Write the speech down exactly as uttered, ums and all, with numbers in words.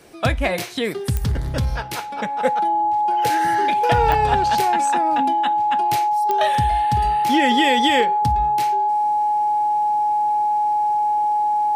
Okay, cute. Oh, scheiße. Yeah, yeah, yeah.